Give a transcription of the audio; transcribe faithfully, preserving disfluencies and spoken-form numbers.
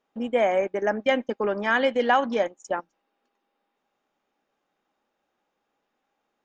Le idee dell'ambiente coloniale de la Audiencia.